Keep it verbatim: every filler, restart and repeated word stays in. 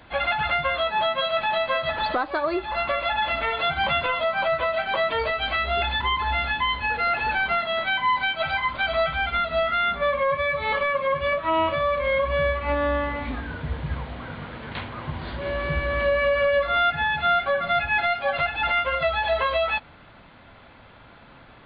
Pasa, uy.